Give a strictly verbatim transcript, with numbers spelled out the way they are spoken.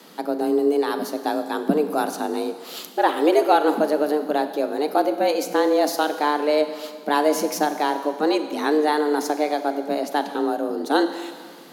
को दैनन्दिन आवश्यकताको काम पनि गर्छ नै। तर हामीले गर्न खोजेको चाहिँ कुरा के हो भने कतिपय स्थानीय सरकारले प्रादेशिक सरकारको पनि ध्यान जान नसकेका कतिपय यस्ता ठाउँहरू हुन्छन्